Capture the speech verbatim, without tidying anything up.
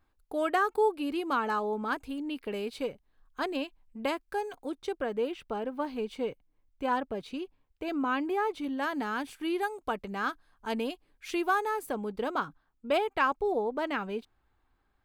કોડાગુ ગિરિમાળાઓમાંથી નીકળે છે અને ડેક્કન ઉચ્ચપ્રદેશ પર વહે છે, ત્યાર પછી તે માન્ડ્યા જિલ્લાના શ્રીરંગપટના અને શિવાનાસમુદ્રમાં બે ટાપુઓ બનાવે છે.